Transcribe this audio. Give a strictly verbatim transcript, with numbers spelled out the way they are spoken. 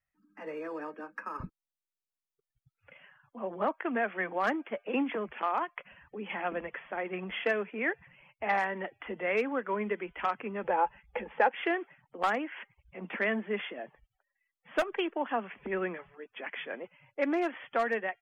at A O L dot com. Well, welcome everyone to Angel Talk. We have an exciting show here, and today we're going to be talking about conception, life, and transition. Some people have a feeling of rejection. It may have started at